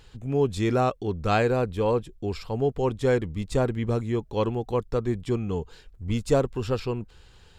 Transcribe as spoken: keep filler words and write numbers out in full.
যুগ্ম জেলা ও দায়রা জজ ও সমপর্যায়ের বিচার বিভাগীয় কর্মকর্তাদের জন্য বিচার প্রশাসন